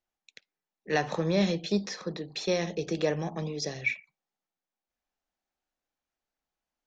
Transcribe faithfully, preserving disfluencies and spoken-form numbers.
La première épître de Pierre est également en usage.